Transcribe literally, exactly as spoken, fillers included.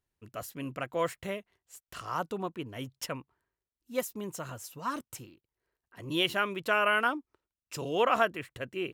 तस्मिन् प्रकोष्ठे स्थातुमपि नैच्छम्, यस्मिन् सः स्वार्थी, अन्येषां विचाराणां चोरः तिष्ठति।